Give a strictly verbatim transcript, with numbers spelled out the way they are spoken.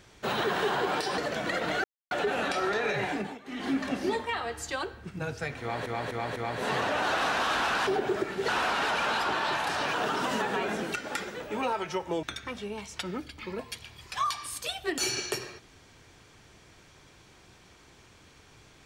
Oh, really? More cowards, John? No, thank you. I'll do, I'll do, I'll do, I'll do. You will have a drop more. Thank you, yes. Mm-hmm. Probably. Oh, Stephen!